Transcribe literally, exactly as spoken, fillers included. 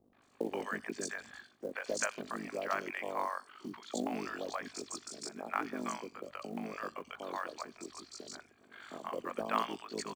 Oregon said that steps for him driving a car whose owner's license was suspended. Not his own, but the owner of the car's license was suspended. Uh, Brother Donald was killed